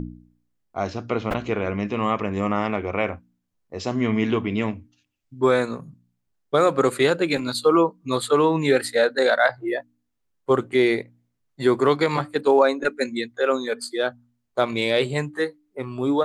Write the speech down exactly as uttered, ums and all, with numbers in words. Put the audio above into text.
a esas personas que realmente no han aprendido nada en la carrera. Esa es mi humilde opinión. Bueno, bueno, pero fíjate que no es solo, no solo universidades de garaje ya, porque yo creo que más que todo va independiente de la universidad. También hay gente en muy buena